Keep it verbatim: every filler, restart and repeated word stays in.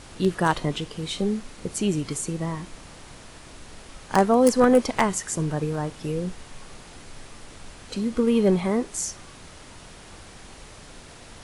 You've got an education. It's easy to see that. I've always wanted to ask somebody like you. Do you believe in hence?